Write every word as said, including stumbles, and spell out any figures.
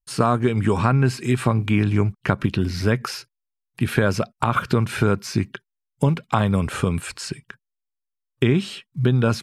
sage im Johannesevangelium Kapitel sechs, die Verse achtundvierzig und einundfünfzig. Ich bin das